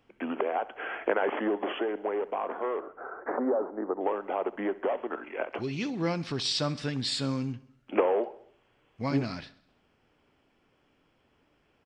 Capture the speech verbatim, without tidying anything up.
do that, and I feel the same way about her. She hasn't even learned how to be a governor yet. Will you run for something soon? No. Why not?